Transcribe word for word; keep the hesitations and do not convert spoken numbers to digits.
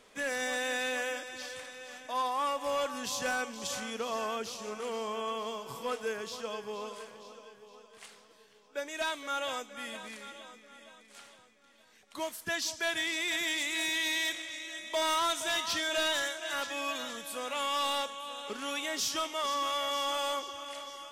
آورد شمشیراشونو خودش آورد بمیرم مراد بیبی بی. گفتش برید با ذکر ابو تراب روی شما